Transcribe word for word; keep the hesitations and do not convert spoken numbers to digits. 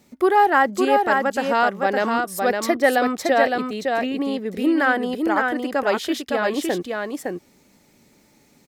त्रिपुरा राज्ये पर्वतः, वनं, स्वच्छजलं च इति त्रीणि विभिन्नानि प्राकृतिकवैशिष्ट्यानि सन्ति।